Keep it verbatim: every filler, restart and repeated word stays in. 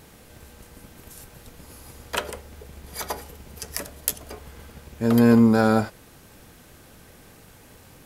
And then uh,